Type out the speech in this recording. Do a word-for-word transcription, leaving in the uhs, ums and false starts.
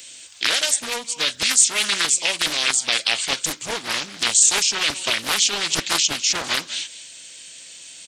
Let us note that this training is organized by AFATU program, the Social and Financial Education Chairman,